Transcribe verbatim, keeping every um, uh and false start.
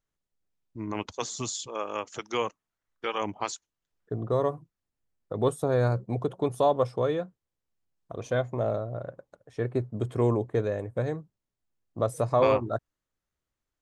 انا متخصص آه، في تجاره، تجاره محاسبه. في تجارة. بص، هي هت- ممكن تكون صعبة شوية علشان احنا شركة بترول وكده، يعني فاهم. بس اه، هحاول.